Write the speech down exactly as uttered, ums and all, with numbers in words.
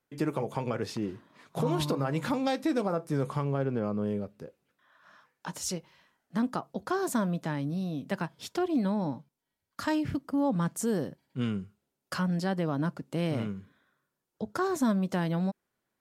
言ってるかも考えるし、この人何考えてるのかなっていうのを考えるのよ、あの映画って。私、なんかお母さんみたいに、だから一人の回復を待つ患者ではなくて、うん、お母さんみたいに思